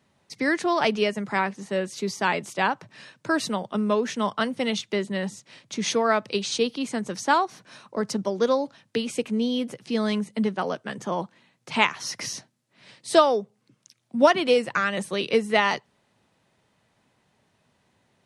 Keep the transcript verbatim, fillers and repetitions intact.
spiritual ideas and practices to sidestep, personal, emotional, unfinished business to shore up a shaky sense of self, or to belittle basic needs, feelings, and developmental tasks. So what it is, honestly, is that